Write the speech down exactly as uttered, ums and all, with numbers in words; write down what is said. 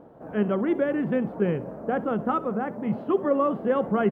And the rebate is instant. That's on top of Acme's super low sale price.